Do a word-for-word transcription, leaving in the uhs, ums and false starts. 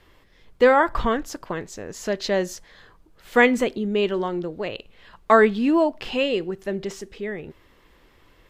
There are consequences, such as friends that you made along the way. Are you okay with them disappearing?